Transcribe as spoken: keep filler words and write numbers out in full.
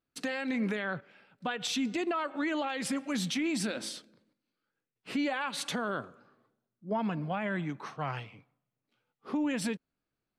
standing there, but she did not realize it was Jesus. He asked her, "Woman, why are you crying? Who is it